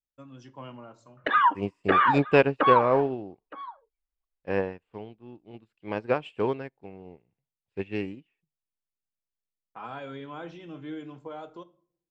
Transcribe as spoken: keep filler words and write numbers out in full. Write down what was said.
anos de comemoração. Sim, sim. Interestelar o, é, foi um, do, um dos que mais gastou, né? Com C G I. Ah, eu imagino, viu? E não foi à toa.